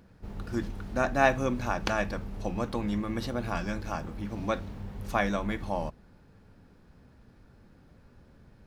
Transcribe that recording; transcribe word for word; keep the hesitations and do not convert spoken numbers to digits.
คือได้ได้เพิ่มถ่านได้แต่ผมว่าตรงนี้มันไม่ใช่ปัญหาเรื่องถ่านหรอกพี่ผมว่าไฟเราไม่พอ